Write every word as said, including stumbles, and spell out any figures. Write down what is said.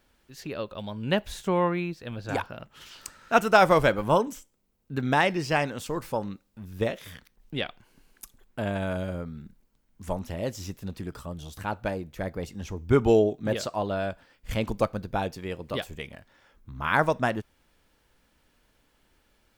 zie je ook allemaal nep-stories. En we zagen... Ja. Laten we het daarover hebben, want de meiden zijn een soort van weg. Ja. Um, want hè, ze zitten natuurlijk gewoon, zoals het gaat bij Drag Race, in een soort bubbel met ja. z'n allen. Geen contact met de buitenwereld, dat ja. soort dingen. Maar wat mij dus